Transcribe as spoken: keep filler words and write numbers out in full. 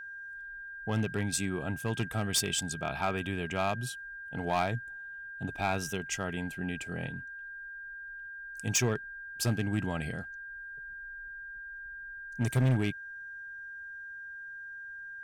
One that brings you unfiltered conversations about how they do their jobs, and why, and the paths they're charting through new terrain. In short, something we'd want to hear. In the coming week,